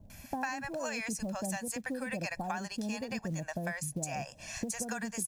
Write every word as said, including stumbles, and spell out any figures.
Five employers who post on ZipRecruiter get a quality candidate within the first day. Just go to the